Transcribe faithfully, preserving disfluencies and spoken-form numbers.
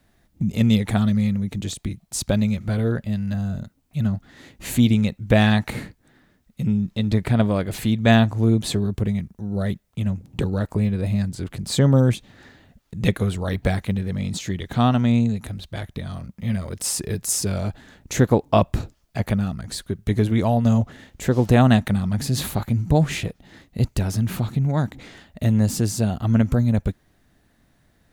in the economy, and we can just be spending it better and, uh, you know, feeding it back in, into kind of like a feedback loop. So we're putting it right, you know, directly into the hands of consumers. That goes right back into the Main Street economy. That comes back down. You know, it's it's uh, trickle up economics, because we all know trickle down economics is fucking bullshit. It doesn't fucking work. And this is uh, I'm gonna bring it up